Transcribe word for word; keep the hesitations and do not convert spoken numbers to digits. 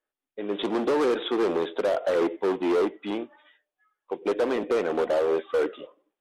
En el segundo verso demuestra a Apple D I P completamente enamorado de Fergie.